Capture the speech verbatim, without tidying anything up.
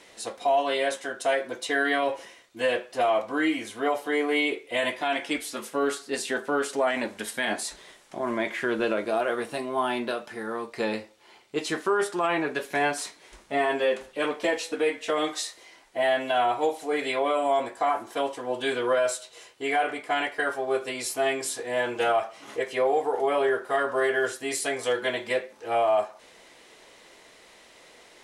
It's a polyester type material that uh, breathes real freely, and it kind of keeps the first, it's your first line of defense. I want to make sure that I got everything lined up here. Okay. It's your first line of defense, and it, it'll catch the big chunks, and uh, hopefully the oil on the cotton filter will do the rest. You got to be kind of careful with these things, and uh, if you over oil your carburetors, these things are going to get uh,